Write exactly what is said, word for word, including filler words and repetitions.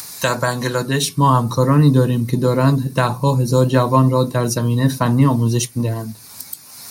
در بنگلادش ما همکارانی داریم که دارند دهها هزار جوان را در زمینه فنی آموزش میدهند.